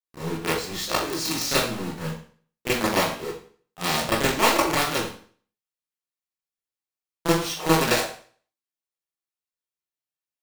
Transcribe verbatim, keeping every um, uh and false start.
really was. You started to see some movement in the market. Uh, but there was a lot of first quarter